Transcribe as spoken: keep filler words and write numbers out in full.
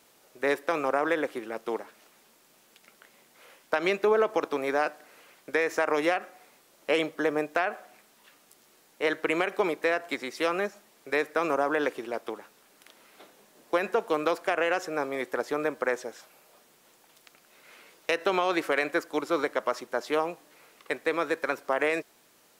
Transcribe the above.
de esta honorable legislatura. También tuve la oportunidad de desarrollar e implementar el primer comité de adquisiciones de esta honorable legislatura. Cuento con dos carreras en administración de empresas. He tomado diferentes cursos de capacitación en temas de transparencia,